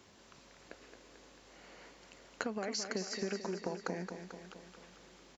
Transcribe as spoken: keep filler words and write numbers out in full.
Ковальская сверхглубокая.